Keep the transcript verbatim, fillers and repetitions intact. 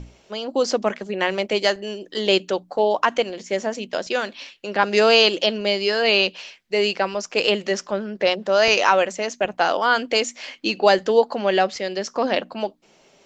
muy injusto porque finalmente ella mm, le tocó atenerse a esa situación. En cambio, él, en medio de, de, digamos que el descontento de haberse despertado antes, igual tuvo como la opción de escoger como